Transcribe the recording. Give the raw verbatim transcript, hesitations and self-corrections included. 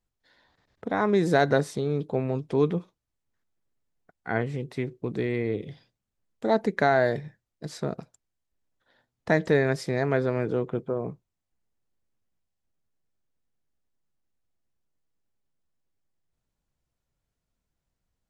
Pra amizade assim, como um todo, a gente poder praticar é, essa. Tá entendendo assim, né? Mais ou menos o que eu tô.